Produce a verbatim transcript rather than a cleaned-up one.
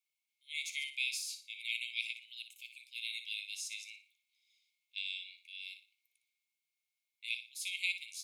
Reach for your best. I mean, I know I haven't really fucking played anybody this season, um, but yeah, we'll see what happens.